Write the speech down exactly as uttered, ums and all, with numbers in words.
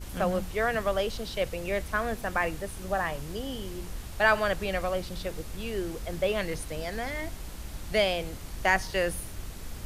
So if you're in a relationship and you're telling somebody this is what I need, but I want to be in a relationship with you, and they understand that, then that's just